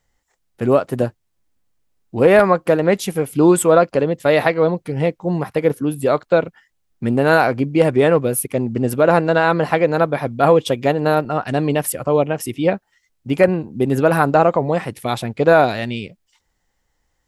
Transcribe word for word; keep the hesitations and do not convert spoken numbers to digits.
في الوقت ده، وهي ما اتكلمتش في فلوس ولا اتكلمت في اي حاجه، وهي ممكن هي تكون محتاجه الفلوس دي اكتر من ان انا اجيب بيها بيانو، بس كان بالنسبه لها ان انا اعمل حاجه ان انا بحبها وتشجعني ان انا انمي نفسي اطور نفسي فيها. دي كان بالنسبه لها عندها رقم واحد، فعشان كده يعني